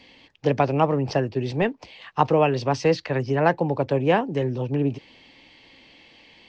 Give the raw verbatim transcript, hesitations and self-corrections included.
del Patronat Provincial de Turisme ha aprovat les bases que regiran la convocatòria del dos mil vint.